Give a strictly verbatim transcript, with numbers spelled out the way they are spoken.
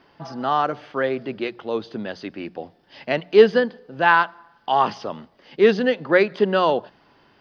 God's not afraid to get close to messy people. And isn't that awesome? Isn't it great to know